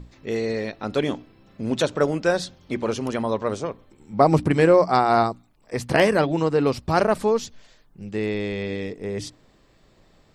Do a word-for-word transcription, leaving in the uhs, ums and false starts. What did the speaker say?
Eh, Antonio, muchas preguntas y por eso hemos llamado al profesor. Vamos primero a extraer alguno de los párrafos de... Eh,